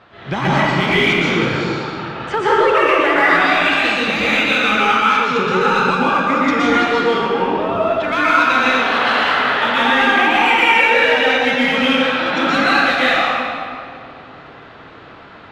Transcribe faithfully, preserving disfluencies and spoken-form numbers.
That's dangerous! Sounds like a good